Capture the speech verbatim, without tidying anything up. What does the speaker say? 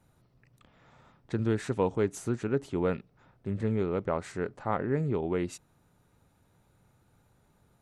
针对是否会辞职的提问，林郑月娥表示，她仍有为